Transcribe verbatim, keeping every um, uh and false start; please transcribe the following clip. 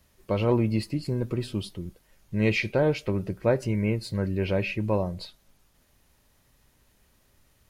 Пожалуй, действительно присутствует, но я считаю, что в докладе имеется надлежащий баланс.